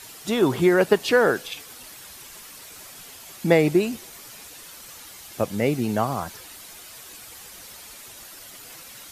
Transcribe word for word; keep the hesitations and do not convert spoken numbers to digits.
do here at the church? Maybe, but maybe not.